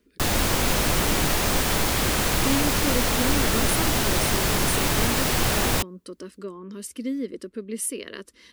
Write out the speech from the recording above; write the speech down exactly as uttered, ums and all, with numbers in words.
kontot Afghan har skrivit och publicerat